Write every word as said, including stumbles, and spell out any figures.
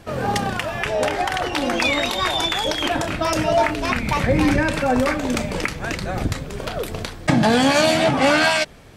Hey, yes, I